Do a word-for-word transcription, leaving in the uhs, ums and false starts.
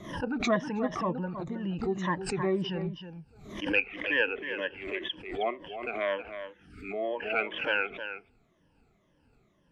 of addressing the problem of illegal tax evasion. He makes it clear that the United States wants to have more transparent